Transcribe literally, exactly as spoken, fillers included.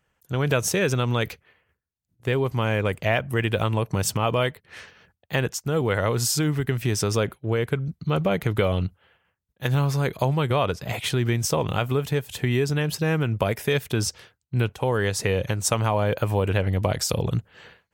And I went downstairs and I'm like, there with my like app ready to unlock my smart bike, and it's nowhere. I was super confused. I was like, where could my bike have gone? And then I was like, oh my God, it's actually been stolen. I've lived here for two years in Amsterdam and bike theft is notorious here, and somehow I avoided having a bike stolen.